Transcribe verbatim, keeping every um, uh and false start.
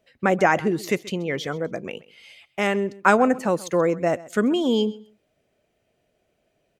my dad, who's fifteen years younger than me. And I want to tell a story that for me,